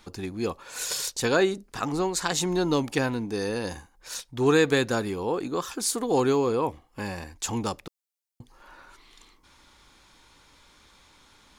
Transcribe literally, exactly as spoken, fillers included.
드리고요. 제가 이 방송 사십 년 넘게 하는데 노래 배달이요. 이거 할수록 어려워요. 네, 정답도